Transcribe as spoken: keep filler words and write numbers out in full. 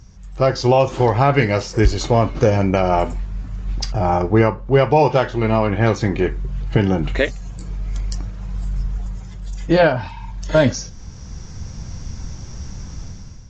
Thanks a lot for having us. This is Svante, and uh, uh, we are we are both actually now in Helsinki, Finland. Okay. Yeah. Thanks.